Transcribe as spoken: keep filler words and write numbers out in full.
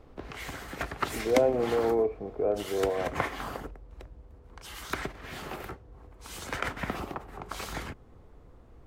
Даня Милошин, как дела?